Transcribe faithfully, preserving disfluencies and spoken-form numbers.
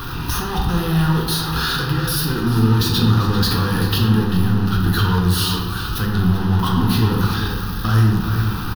Properly out. I guess that we wanted to have this guy at Kingdom because things are more complicated. I